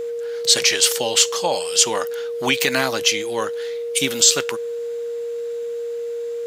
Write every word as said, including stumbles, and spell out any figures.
such as false cause or weak analogy or even slippery.